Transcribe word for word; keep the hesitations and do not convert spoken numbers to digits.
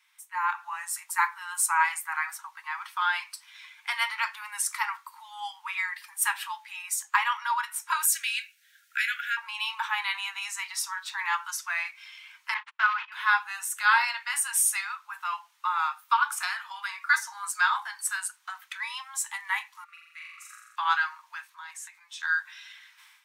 that was exactly the size that I was hoping I would find, and ended up doing this kind of cool, weird, conceptual piece. I don't know what it's supposed to mean. I don't have meaning behind any of these. They just sort of turn out this way. And so you have this guy in a business suit with a uh, fox head holding a crystal in his mouth, and it says, "Of dreams and night blooming things," bottom with my signature.